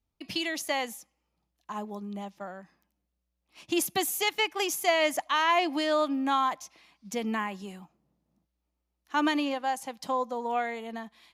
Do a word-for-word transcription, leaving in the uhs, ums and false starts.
Peter says, I will never. He specifically says, I will not deny you. How many of us have told the Lord in a